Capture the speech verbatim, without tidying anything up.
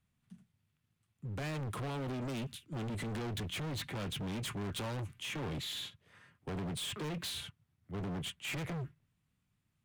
bad quality meat when you can go to Choice Cuts Meats where it's all choice. Whether it's steaks, whether it's chicken,